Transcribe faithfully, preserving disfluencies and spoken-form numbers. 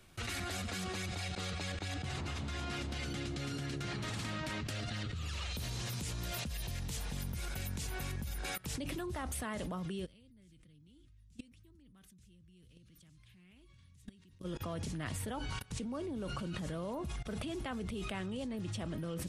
ในขนมกาบทรายរបស់ บี แอล เอ នៅរាត្រីនេះយើងខ្ញុំមានបទសម្ភាសន៍ บี แอล เอ ប្រចាំខែស្ដីពីពលករចំណាក់ស្រុកជាមួយនឹងលោកខុនថារ៉ូប្រធានកម្មវិធីការងារនៃវិជ្ជាមណ្ឌល